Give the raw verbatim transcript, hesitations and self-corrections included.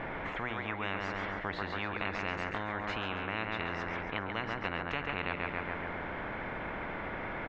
Three U S versus U S S R team matches in less than a decade ago.